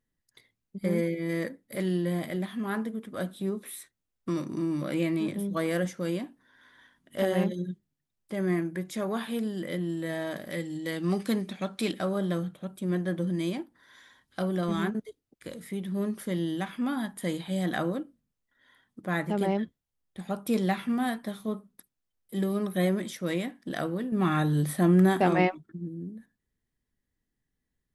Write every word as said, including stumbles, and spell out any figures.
مهم. آه، ال- اللحمة عندك بتبقى كيوبس، م- م- يعني مهم. صغيرة شوية. آه، تمام. تمام. بتشوحي ال ال ال ممكن تحطي الأول لو هتحطي مادة دهنية، أو لو مهم. عندك في دهون في اللحمة هتسيحيها الأول. بعد كده تمام. تحطي اللحمة تاخد لون غامق شوية الأول مع السمنة أو تمام.